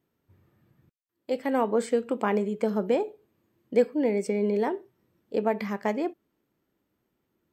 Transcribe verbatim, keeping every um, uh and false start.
এখানে অবশ্যই একটু পানি দিতে হবে। দেখুন নেড়ে চেড়ে নিলাম। এবার ঢাকা দিয়ে